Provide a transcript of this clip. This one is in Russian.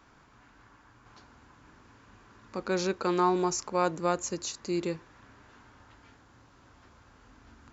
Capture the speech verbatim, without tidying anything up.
покажи канал москва двадцать четыре